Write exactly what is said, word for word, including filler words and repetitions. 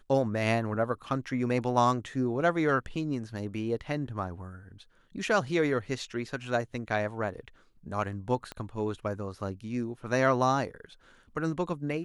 O man, whatever country you may belong to, whatever your opinions may be, attend to my words. You shall hear your history such as I think I have read it, not in books composed by those like you, for they are liars, but in the book of nature,